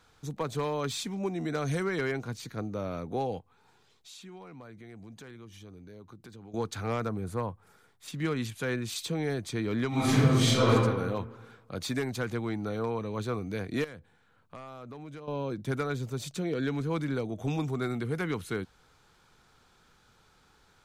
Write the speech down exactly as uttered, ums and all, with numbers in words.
오빠 저 시부모님이랑 해외여행 같이 간다고 시월 말경에 문자 읽어주셨는데요. 그때 저보고 장하다면서 십이월 이십사일 시청에 제 연료문자 주셨잖아요. 아, 진행 잘 되고 있나요? 라고 하셨는데 예, 아, 너무 저 대단하셔서 시청에 연료문 세워드리려고 공문 보냈는데 회답이 없어요.